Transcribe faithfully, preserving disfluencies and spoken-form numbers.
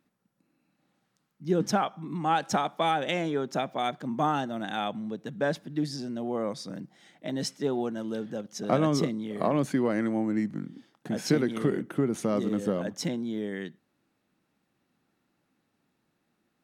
Your top, my top five, and your top five combined on the album with the best producers in the world, son, and it still wouldn't have lived up to a ten year. I don't see why anyone would even consider cri- criticizing yeah, this album. A ten year